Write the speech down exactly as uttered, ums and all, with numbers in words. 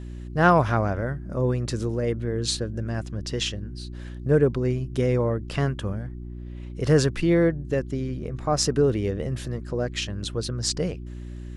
Now, however, owing to the labors of the mathematicians, notably Georg Cantor, it has appeared that the impossibility of infinite collections was a mistake.